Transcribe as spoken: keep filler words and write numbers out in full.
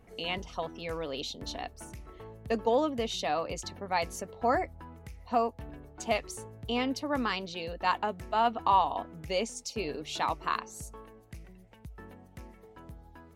and healthier relationships. The goal of this show is to provide support, hope, tips, and to remind you that above all, this too shall pass.